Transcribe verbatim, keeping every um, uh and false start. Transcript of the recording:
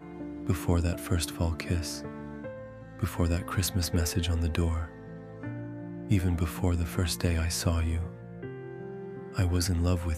before that first fall kiss, before that Christmas message on the door, even before the first day I saw you. I was in love with